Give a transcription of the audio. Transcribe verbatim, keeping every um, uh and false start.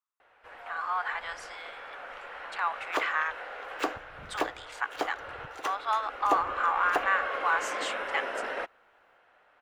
然后他就是叫我去他住的地方这样，我说哦好啊，那我要视讯这样子。